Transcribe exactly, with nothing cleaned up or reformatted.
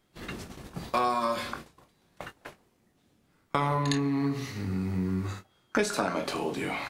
Uh... Um... Hmm. This time I told you.